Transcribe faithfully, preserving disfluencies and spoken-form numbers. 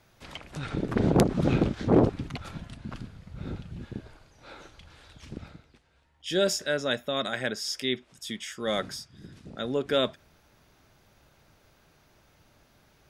Just as I thought I had escaped the two trucks, I look up